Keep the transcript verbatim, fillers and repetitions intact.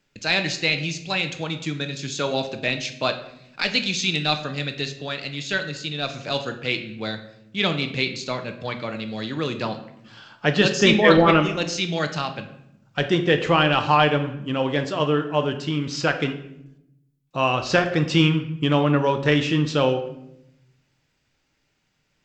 I understand he's playing twenty-two minutes or so off the bench, but I think you've seen enough from him at this point, and you've certainly seen enough of Elfrid Payton where you don't need Payton starting at point guard anymore. You really don't. I just let's think see more they want quickly, him. Let's see more Toppin. I think they're trying to hide him, you know, against other other teams' second uh, second team, you know, in the rotation. So